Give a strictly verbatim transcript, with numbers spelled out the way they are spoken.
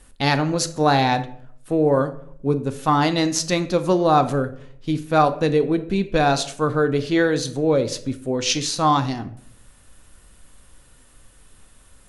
Adam was glad, for, with the fine instinct of a lover, he felt that it would be best for her to hear his voice before she saw him.